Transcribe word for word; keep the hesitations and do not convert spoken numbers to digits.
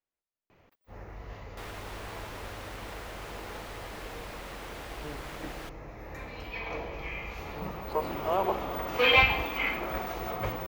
صح اه برضه.